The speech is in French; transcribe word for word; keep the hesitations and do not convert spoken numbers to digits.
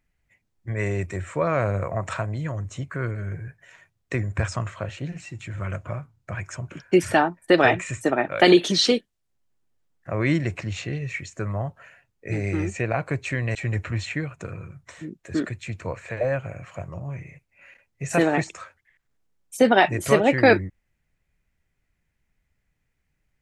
Mais des fois, euh, entre amis, on dit que tu es une personne fragile si tu vas là-bas, par exemple. C'est ça, c'est Ça vrai, c'est existe. vrai. T'as les Ouais. clichés. Ah oui, les clichés, justement. Et Mhm, c'est là que tu n'es, tu n'es plus sûr de, de ce mhm. que tu dois faire, euh, vraiment. Et, et ça C'est vrai. frustre. C'est vrai. Et C'est toi, vrai que tu,